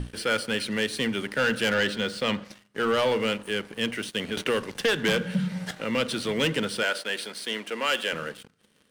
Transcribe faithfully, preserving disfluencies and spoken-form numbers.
assassination may seem to the current generation as some irrelevant, if interesting, historical tidbit, uh, much as the Lincoln assassination seemed to my generation.